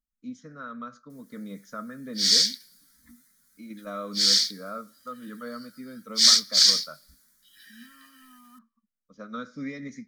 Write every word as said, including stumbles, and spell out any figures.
hice nada más como que mi examen de nivel y la universidad donde yo me había metido entró en bancarrota. O sea, no estudié ni siquiera